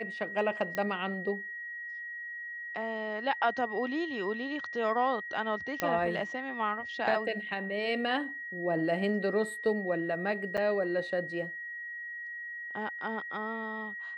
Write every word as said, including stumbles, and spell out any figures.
شغّالة خدّامة عنده؟ آآ لأ، طَب قولي لي، قولي لي اختيارات، أنا قُلت لِك أنا في طيب، الأسامي ما أعرفش أوي. فاتن حمامة والّا هند رستم والّا ماجدة والّا شادية؟ أ أ آه.